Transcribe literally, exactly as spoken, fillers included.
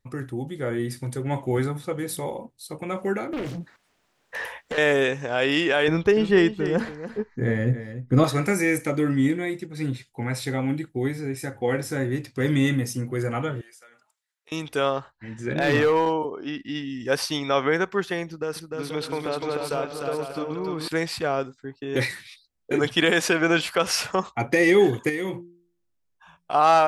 Não perturbe, cara. E se acontecer alguma coisa, eu vou saber só, só quando acordar mesmo. É, aí, aí não tem Não tem jeito, né? jeito, né? É. Nossa, quantas vezes tá dormindo aí, tipo assim, começa a chegar um monte de coisa, aí você acorda, você vai ver, tipo, é meme, assim, coisa nada a ver, sabe? Então, Aí aí desanima. eu, e, e, assim, noventa por cento das, dos meus contatos no WhatsApp estão tudo silenciado, porque eu não queria receber notificação. Até eu, até eu.